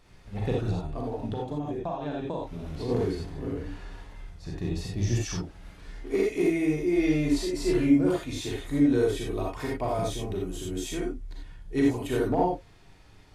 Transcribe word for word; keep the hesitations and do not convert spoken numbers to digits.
Il y a quelques années. Ah bon. Dont on avait parlé à l'époque. Oui, oui, oui. C'était, c'était juste chaud. Et, et, et ces, ces rumeurs qui circulent sur la préparation de ce monsieur, éventuellement